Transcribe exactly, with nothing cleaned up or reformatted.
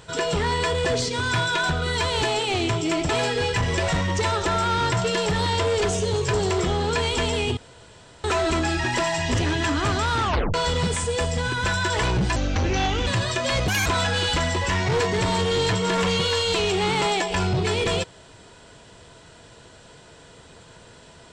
हर शाम एक दिन जहाँ की हर सुबह होए जहाँ बरसता है रंग पानी उधर मुड़ी है मेरी